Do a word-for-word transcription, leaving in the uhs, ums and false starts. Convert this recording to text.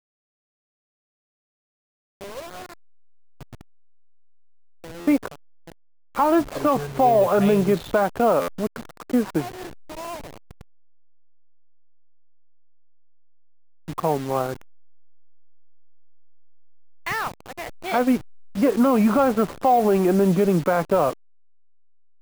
How did stuff fall and then get back up? What the fuck is this? I'm calling lag. Ow! I got hit! Have you, yeah, no, you guys are falling and then getting back up.